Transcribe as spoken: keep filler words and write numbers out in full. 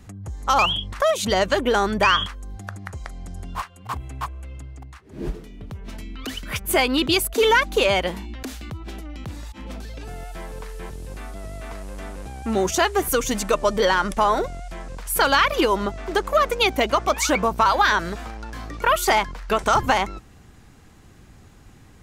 O, to źle wygląda. Chcę niebieski lakier. Muszę wysuszyć go pod lampą. Solarium! Dokładnie tego potrzebowałam. Proszę, gotowe.